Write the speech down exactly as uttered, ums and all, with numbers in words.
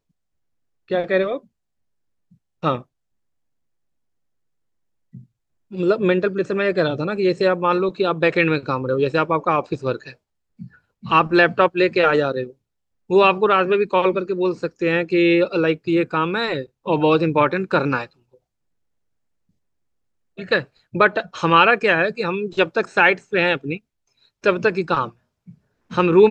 क्या कह रहे हो आप? हाँ, मतलब मेंटल प्रेशर मैं ये कह रहा था ना कि जैसे आप मान लो कि आप बैकएंड में काम रहे हो, जैसे आप आपका ऑफिस वर्क है, आप लैपटॉप लेके आ जा रहे हो, वो आपको रात में भी कॉल करके बोल सकते हैं कि लाइक ये काम है और बहुत इंपॉर्टेंट करना है तुमको। ठीक है। बट हमारा क्या है कि हम जब तक साइट्स पे हैं अपनी, तब तक ही काम है। हम रूम